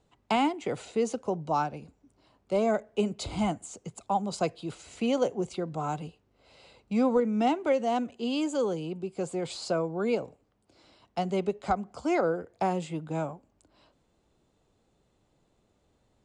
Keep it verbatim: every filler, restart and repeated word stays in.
and your physical body. They are intense. It's almost like you feel it with your body. You remember them easily because they're so real, and they become clearer as you go.